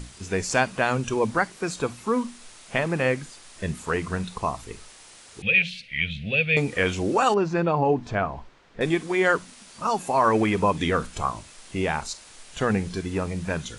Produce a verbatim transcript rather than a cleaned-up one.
as they sat down to a breakfast of fruit, ham and eggs, and fragrant coffee. This is living as well as in a hotel, and yet we are, how far are we above the Earth, Tom? He asked, turning to the young inventor.